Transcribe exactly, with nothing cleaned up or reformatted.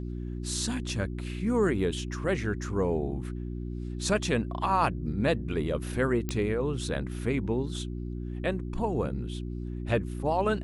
Such a curious treasure trove, such an odd medley of fairy tales and fables and poems had fallen